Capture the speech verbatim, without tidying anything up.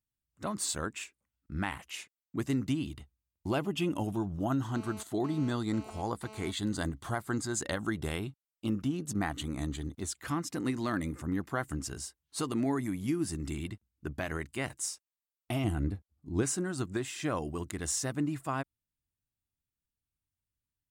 Don't search. Match with Indeed. Leveraging over one hundred forty million qualifications and preferences every day, Indeed's matching engine is constantly learning from your preferences. So the more you use Indeed, the better it gets. And listeners of this show will get a seventy-five